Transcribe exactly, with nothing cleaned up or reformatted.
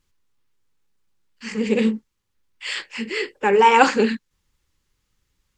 Tào lao.